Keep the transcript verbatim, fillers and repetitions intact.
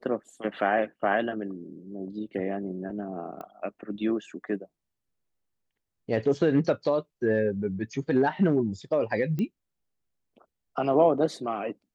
فترة في في ع في عالم المزيكا يعني إن أنا أproduce وكده. يعني تقصد ان انت بتقعد آه، ب- بتشوف اللحن والموسيقى والحاجات دي؟ أنا باقعد أسمع